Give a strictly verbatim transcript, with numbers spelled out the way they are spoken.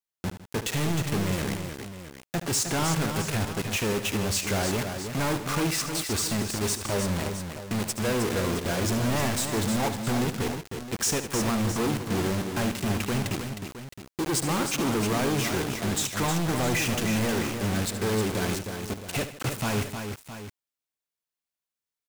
The Ten to Mary. At the start of the Catholic Church in Australia, no priests were sent to this colony. In its very early days, a Mass was not permitted, except for one brief year in eighteen twenty. It was largely the rosary and strong devotion to Mary in those early days that kept the faith